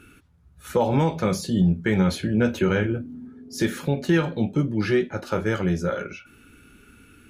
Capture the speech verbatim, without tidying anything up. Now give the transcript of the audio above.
Formant ainsi une péninsule naturelle, ses frontières ont peu bougé à travers les âges.